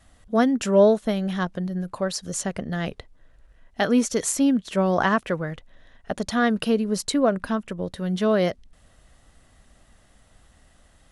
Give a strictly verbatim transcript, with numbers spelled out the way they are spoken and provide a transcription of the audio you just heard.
One droll thing happened in the course of the second night. At least it seemed droll afterward. At the time, Katie was too uncomfortable to enjoy it.